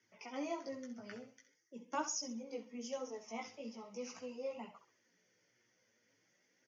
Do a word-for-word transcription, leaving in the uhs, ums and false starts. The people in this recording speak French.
La carrière de Mibray est parsemée de plusieurs affaires ayant défrayé la croûte.